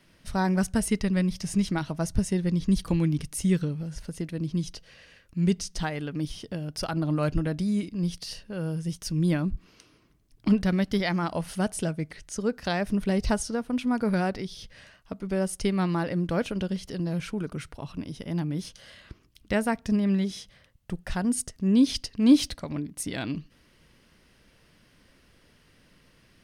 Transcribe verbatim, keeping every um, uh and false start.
fragen, was passiert denn, wenn ich das nicht mache? Was passiert, wenn ich nicht kommuniziere? Was passiert, wenn ich nicht mitteile mich äh, zu anderen Leuten oder die nicht äh, sich zu mir? Und da möchte ich einmal auf Watzlawick zurückgreifen. Vielleicht hast du davon schon mal gehört. Ich habe über das Thema mal im Deutschunterricht in der Schule gesprochen. Ich erinnere mich. Der sagte nämlich, du kannst nicht nicht kommunizieren.